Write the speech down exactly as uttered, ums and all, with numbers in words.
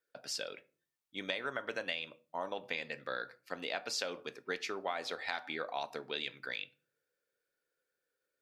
episode. You may remember the name Arnold Vandenberg from the episode with richer, wiser, happier author William Green.